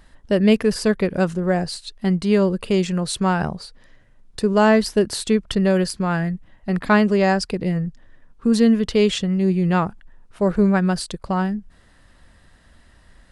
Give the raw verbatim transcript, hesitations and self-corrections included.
that make the circuit of the rest, and deal occasional smiles, to lives that stoop to notice mine, and kindly ask it in, whose invitation knew you not, for whom I must decline?